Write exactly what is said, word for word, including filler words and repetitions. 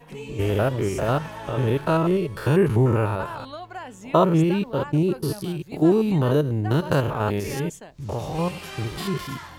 मेरा अमेरिका में घर ढूंढ रहा था और मेरी पत्नी उसकी कोई मदद न कर पाने से बहुत दुखी थी।